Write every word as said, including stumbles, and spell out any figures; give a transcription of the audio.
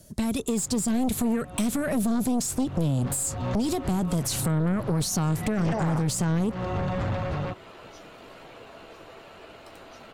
bed is designed for your ever-evolving sleep needs. Need a bed that's firmer or softer on either side?